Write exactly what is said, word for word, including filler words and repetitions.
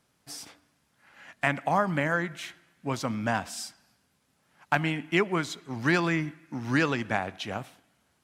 And our marriage was a mess. I mean, it was really, really bad, Jeff.